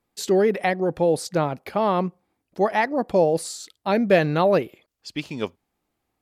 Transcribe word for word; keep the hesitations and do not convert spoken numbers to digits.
story at agripulse dot com. For AgriPulse, I'm Ben Nuelle. Speaking of